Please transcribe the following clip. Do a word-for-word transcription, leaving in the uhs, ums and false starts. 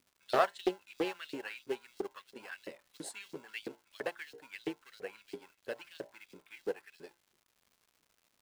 டார்ஜிலிங் இமயமலை ரயில்வேயின் ஒரு பகுதியான முசியம் நிலையம் வடகிழக்கு எல்லைப்புற ரயில்வேயின் கதிகார் பிரிவின் கீழ் வருகிறது.